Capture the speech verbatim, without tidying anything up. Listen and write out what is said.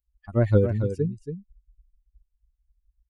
Have I heard anything?